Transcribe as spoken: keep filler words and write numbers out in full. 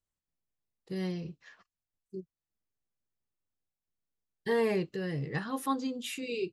对，哎对，然后放进去，